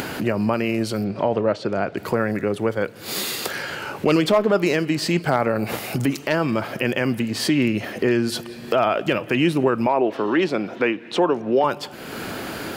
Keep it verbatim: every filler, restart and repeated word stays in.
you know, monies and all the rest of that, the clearing that goes with it. When we talk about the M V C pattern, the M in M V C is, uh, you know, they use the word model for a reason. They sort of want